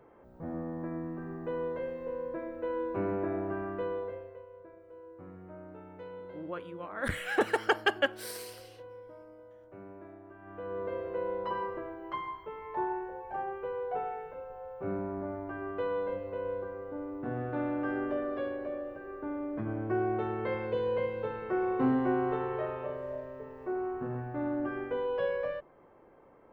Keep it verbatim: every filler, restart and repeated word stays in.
What you are.